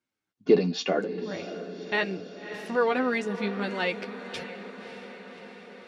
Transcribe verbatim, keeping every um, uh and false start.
getting started. Right. And for whatever reason, if you've been like